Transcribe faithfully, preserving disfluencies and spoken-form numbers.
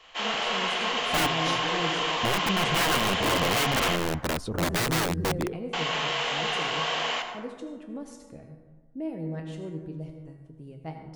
And if George must go, Mary might surely be left there for the event.